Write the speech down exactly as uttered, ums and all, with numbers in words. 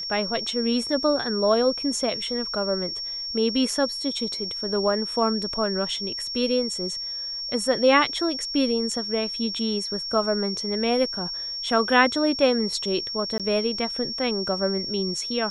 by which a reasonable and loyal conception of government may be substituted for the one formed upon Russian experiences, is that the actual experience of refugees with government in America shall gradually demonstrate what a very different thing government means here.